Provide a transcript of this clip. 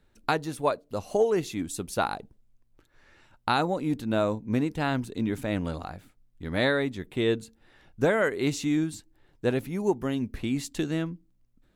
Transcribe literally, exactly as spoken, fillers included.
I just watched the whole issue subside. I want you to know many times in your family life, your marriage, your kids, there are issues that if you will bring peace to them,